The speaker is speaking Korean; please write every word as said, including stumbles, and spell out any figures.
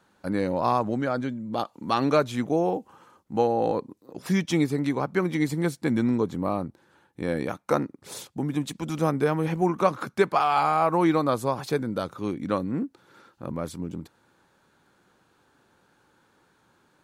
아니에요. 아, 몸이 아주 마, 망가지고 뭐 후유증이 생기고 합병증이 생겼을 때 늦는 거지만 예, 약간 몸이 좀 찌뿌두두한데 한번 해볼까? 그때 바로 일어나서 하셔야 된다. 그 이런 어, 말씀을 좀